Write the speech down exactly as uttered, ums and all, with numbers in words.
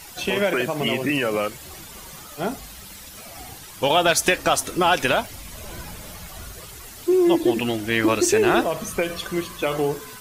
Şey verdik amına koyayım. Yedin ya lan. Ha? O kadar stack kastın. Ne hadi la? Ne kodunun beyvarı sen ha? Hapisten çıkmış Cago.